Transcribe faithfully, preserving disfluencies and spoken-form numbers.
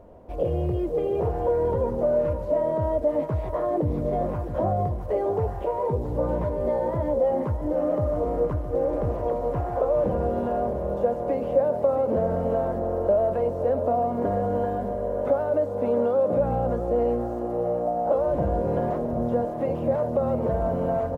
Just be careful, nah, nah.